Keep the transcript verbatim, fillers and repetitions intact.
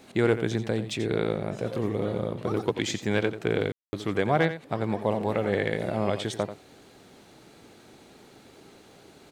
Eu reprezint aici Teatrul pentru Copii și Tineret Căluțul de Mare. Avem o colaborare anul acesta